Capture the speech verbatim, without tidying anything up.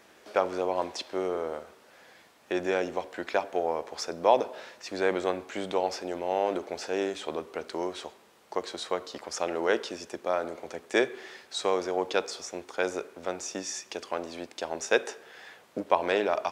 J'espère vous avoir un petit peu euh, aidé à y voir plus clair pour, pour cette board. Si vous avez besoin de plus de renseignements, de conseils sur d'autres plateaux, sur quoi que ce soit qui concerne le wake, n'hésitez pas à nous contacter, soit au zéro quatre soixante-treize vingt-six quatre-vingt-dix-huit quarante-sept ou par mail à